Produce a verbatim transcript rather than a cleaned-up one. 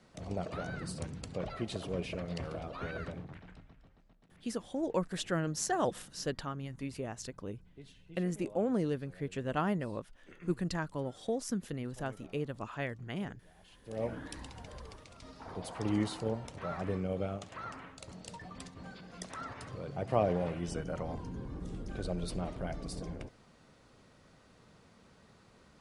I'm not practiced, but Peaches was showing me a route the other day. He's a whole orchestra himself, said Tommy enthusiastically, and is the only living creature that I know of who can tackle a whole symphony without the aid of a hired man. Throw. It's pretty useful that I didn't know about, but I probably won't use it at all because I'm just not practiced in it.